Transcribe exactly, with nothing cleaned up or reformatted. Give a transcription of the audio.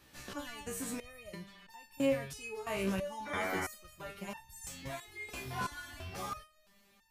Hi, this is Marion. I K R T Y in my home office with my cats.